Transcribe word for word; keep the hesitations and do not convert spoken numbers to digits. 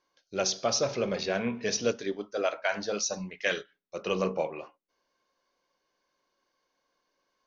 L'espasa flamejant és l'atribut de l'arcàngel Sant Miquel, patró del poble.